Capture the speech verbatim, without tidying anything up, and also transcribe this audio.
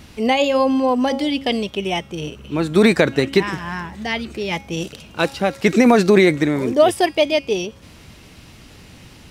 नहीं, वो मजदूरी करने के लिए आते हैं। मजदूरी करते हैं? कितनी? हाँ, दाढ़ी पे आते हैं। अच्छा, कितनी मजदूरी एक दिन में मिलती है? दो सौ रुपये देते।